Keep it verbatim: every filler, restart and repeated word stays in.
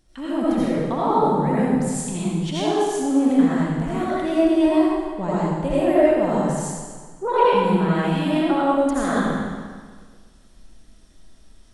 Out through all rooms, and just when I about gave it up, why there it was, right in my hand all the time.